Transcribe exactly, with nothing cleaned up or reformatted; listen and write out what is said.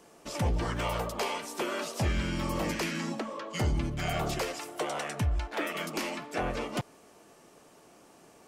So we're not monsters to you. You will be just fine, and you won't die alone.